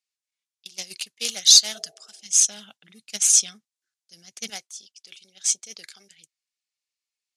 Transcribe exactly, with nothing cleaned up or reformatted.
Il a occupé la chaire de professeur lucasien de mathématiques de l'université de Cambridge.